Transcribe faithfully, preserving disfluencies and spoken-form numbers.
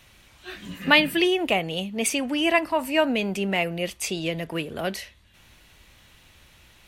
Mae'n flin gen i nes i wir anghofio mynd i mewn i'r tŷ yn y gwaelod.